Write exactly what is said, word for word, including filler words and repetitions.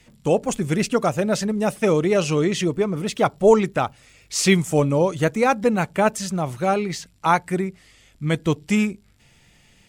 Το όπως τη βρίσκει ο καθένας είναι μια θεωρία ζωής η οποία με βρίσκει απόλυτα σύμφωνο, γιατί άντε να κάτσεις να βγάλεις άκρη με το τι